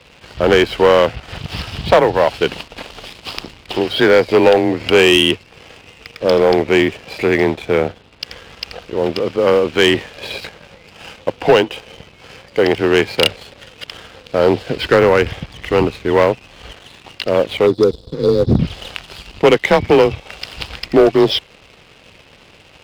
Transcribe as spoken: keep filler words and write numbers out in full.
and these were saddle grafted. You can see there's the long V, a long V slitting into a V, a point going into a recess, and it's grown away tremendously well. Uh, it's very good. Uh, put a couple of Morgan's